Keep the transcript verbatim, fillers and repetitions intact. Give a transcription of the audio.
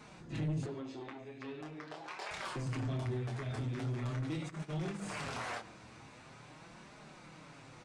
Thank you so much, ladies and gentlemen. Let's keep on playing the clapping a little loud. Make some noise.